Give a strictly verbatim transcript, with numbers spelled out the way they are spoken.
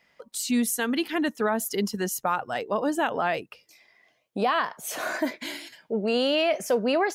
to somebody kind of thrust into the spotlight. What was that like? Yeah. So we, so we were